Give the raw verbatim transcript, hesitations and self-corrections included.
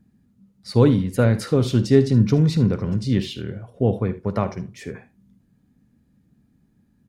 所以在测试接近中性的溶剂时，或会不大准确。